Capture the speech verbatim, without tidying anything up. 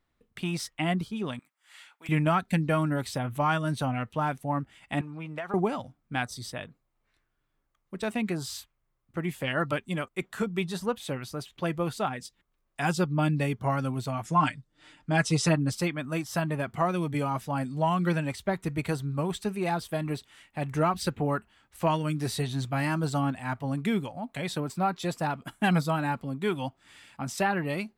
peace, and healing. We do not condone or accept violence on our platform, and we never will, Matsi said. Which I think is pretty fair, but, you know, it could be just lip service. Let's play both sides. As of Monday, Parler was offline. Matsi said in a statement late Sunday that Parler would be offline longer than expected because most of the app's vendors had dropped support following decisions by Amazon, Apple, and Google. Okay, so it's not just Amazon, Apple, and Google. On Saturday,